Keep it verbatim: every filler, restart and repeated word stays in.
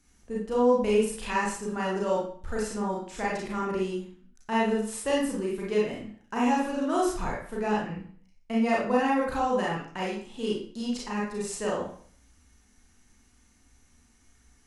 the dull bass cast of my little personal tragicomedy I've ostensibly forgiven, I have for the most part forgotten, and yet when I recall them, I hate each actor still.